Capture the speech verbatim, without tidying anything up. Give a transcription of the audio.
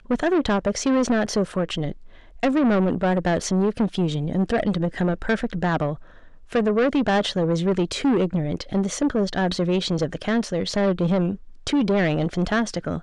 With other topics, he was not so fortunate. Every moment brought about some new confusion and threatened to become a perfect babble, for the worthy bachelor was really too ignorant, and the simplest observations of the counselor sounded to him too daring and fantastical.